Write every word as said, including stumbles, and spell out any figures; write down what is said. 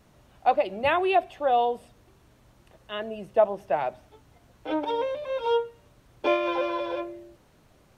Okay, now we have trills on these double stops.